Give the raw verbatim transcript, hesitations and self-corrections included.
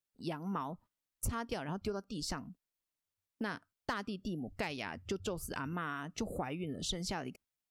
羊毛擦掉，然后丢到地上。那大地地母盖亚就咒死阿嬷，就怀孕了，生下了一个